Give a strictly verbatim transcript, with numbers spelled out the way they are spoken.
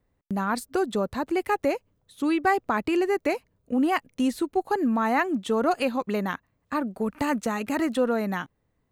Nurse ᱫᱚ ᱡᱚᱛᱷᱟᱛ ᱞᱮᱠᱟᱛᱮ ᱥᱩᱭ ᱵᱟᱭ ᱯᱟᱹᱴᱤ ᱞᱮᱫᱮᱛᱮ ᱩᱱᱤᱭᱟᱜ ᱛᱤᱥᱩᱯᱩ ᱠᱷᱚᱱ ᱢᱟᱸᱭᱟᱸᱝ ᱡᱚᱨᱚ ᱮᱦᱚᱵ ᱞᱮᱱᱟ ᱟᱨ ᱜᱚᱴᱟ ᱡᱟᱭᱜᱟ ᱨᱮ ᱡᱚᱨᱚᱭᱮᱱᱟ ᱾